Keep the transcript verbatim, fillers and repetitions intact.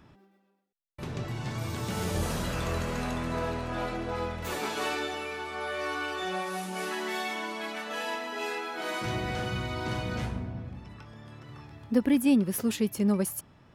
Добрый день, вы слушаете новости